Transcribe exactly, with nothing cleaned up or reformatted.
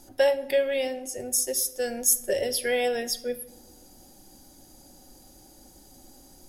Ben-Gurion's insistence that Israelis with